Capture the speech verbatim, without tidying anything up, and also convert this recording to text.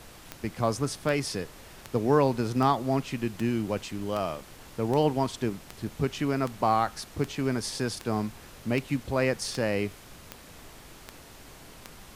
Because let's face it, the world does not want you to do what you love. The world wants to, to put you in a box, put you in a system, make you play it safe.